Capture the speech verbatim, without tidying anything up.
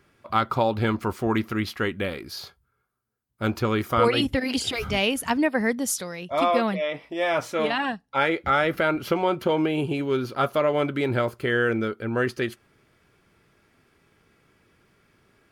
I called him for forty-three straight days until he finally... forty-three straight days? I've never heard this story. Keep oh, going. Okay. Yeah, so yeah. I, I found... Someone told me he was... I thought I wanted to be in healthcare, and the and Murray State's